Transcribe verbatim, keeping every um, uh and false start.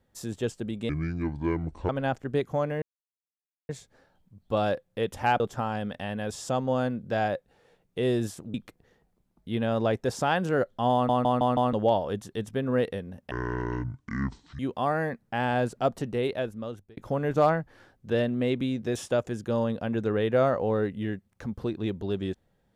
this is just the beginning of them coming after Bitcoiners, but it's happening time. And as someone that is weak, you know, like the signs are on on on, on the wall. It's it's been written. And if you aren't as up to date as most Bitcoiners are, then maybe this stuff is going under the radar, or you're completely oblivious.